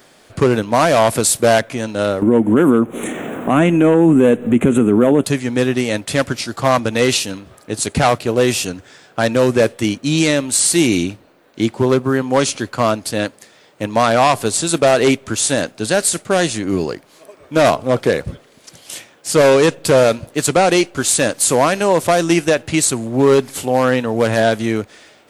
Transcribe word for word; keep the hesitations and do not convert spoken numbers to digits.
Put it in my office back in uh, Rogue River. I know that because of the relative humidity and temperature combination, it's a calculation, I know that the E M C, equilibrium moisture content, in my office is about eight percent. Does that surprise you, Uli? No, okay. So it uh, it's about eight percent. So I know if I leave that piece of wood, flooring, or what have you,